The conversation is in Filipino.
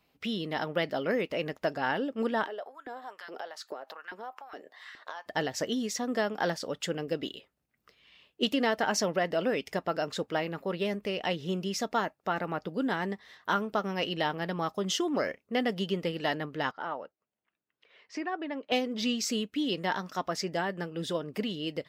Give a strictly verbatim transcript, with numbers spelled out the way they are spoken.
P na ang red alert ay nagtagal mula alauna hanggang alas kwatro ng hapon at alas sais hanggang alas otso ng gabi. Itinataas ang red alert kapag ang supply ng kuryente ay hindi sapat para matugunan ang pangangailangan ng mga consumer na nagiging dahilan ng blackout. Sinabi ng N G C P na ang kapasidad ng Luzon Grid